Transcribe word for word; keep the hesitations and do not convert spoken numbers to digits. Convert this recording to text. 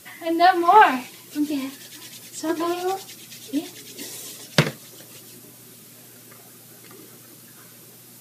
And then more. Okay. So tayo. Okay.